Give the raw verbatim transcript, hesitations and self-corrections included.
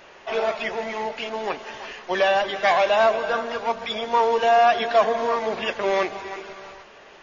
هم يوقنون أولئك على هدى من ربهم وأولئك هم المفلحون.